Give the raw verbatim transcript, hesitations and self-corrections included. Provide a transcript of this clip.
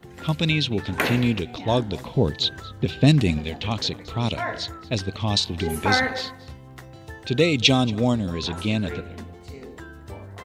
Companies will continue to clog the courts defending their toxic products as the cost of doing business. Today, John Warner is again at the